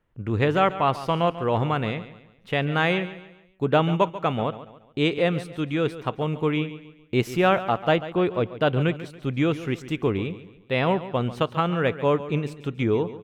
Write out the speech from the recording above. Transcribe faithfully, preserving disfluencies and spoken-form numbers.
দুহেজাৰ পাঁচ চনত ৰহমানে চেন্নাইৰ কোডাম্বক্কামত এ.এম ষ্টুডিঅ' স্থাপন কৰি এছিয়াৰ আটাইতকৈ অত্যাধুনিক ষ্টুডিঅ' সৃষ্টি কৰি তেওঁৰ পঞ্চথান ৰেকৰ্ড ইন ষ্টুডিঅ'